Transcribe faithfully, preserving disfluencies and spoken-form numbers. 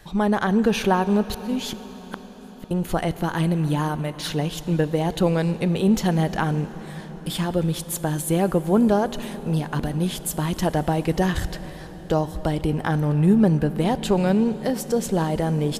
Auch meine angeschlagene Psyche fing vor etwa einem Jahr mit schlechten Bewertungen im Internet an. Ich habe mich zwar sehr gewundert, mir aber nichts weiter dabei gedacht. Doch bei den anonymen Bewertungen ist es leider nicht